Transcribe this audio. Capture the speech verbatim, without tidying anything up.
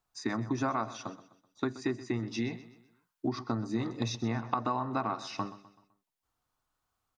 Сем пуҫарасшӑн, соцсетсенчи ушкӑнсен ӗҫне аталантарасшӑн.